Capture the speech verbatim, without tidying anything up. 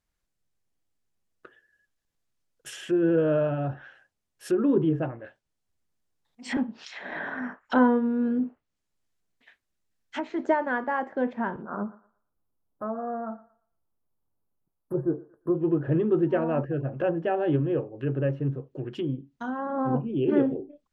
是是陆地上的。嗯，它是加拿大特产吗？啊，不是，不不不，肯定不是加拿大特产，但是加拿大有没有我就不太清楚，估计估啊，计也有。嗯，